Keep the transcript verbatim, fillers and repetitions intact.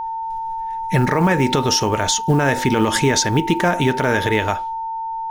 En Roma editó dos obras, una de filología semítica y otra de griega.